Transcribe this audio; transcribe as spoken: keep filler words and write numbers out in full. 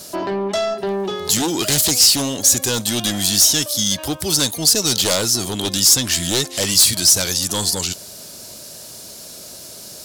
Duo Réflexion, c'est un duo de musiciens qui propose un concert de jazz vendredi cinq juillet à l'issue de sa résidence d'enregistrement.